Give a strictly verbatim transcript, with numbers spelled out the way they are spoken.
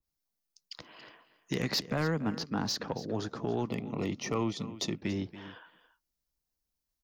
The experiment mascot was accordingly chosen to be